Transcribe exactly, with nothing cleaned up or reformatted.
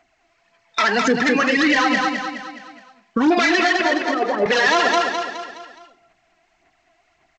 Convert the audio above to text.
อ่านหนังสือพิมพ์วันนี้หรือยังรู้ไหมนี่เป็นข่าวใหญ่ไปแล้ว